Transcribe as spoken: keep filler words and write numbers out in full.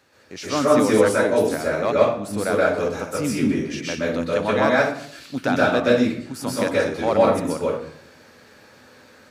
És Franciaország Ausztrália húsz órával tehát a címvédő is megmutatja magát, utána pedig huszonkettő harminckor